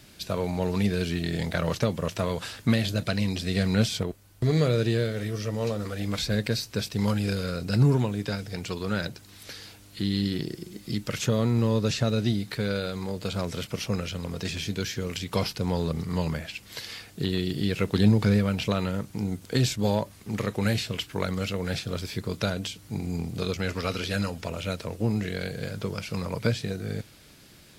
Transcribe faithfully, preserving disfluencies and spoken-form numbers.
estàveu molt unides i encara ho esteu, però estàveu més dependents, diguem-ne, segur. A mi m'agradaria agrair-vos molt, Anna Maria i Mercè, aquest testimoni de, de normalitat que ens heu donat, i, i per això no deixar de dir que moltes altres persones en la mateixa situació els hi costa molt, molt més. I, i recollint el que deia abans l'Anna, és bo reconèixer els problemes, reconèixer les dificultats. De dos mesos vosaltres ja n'heu palesat alguns, ja, ja tu vas fer una alopècia,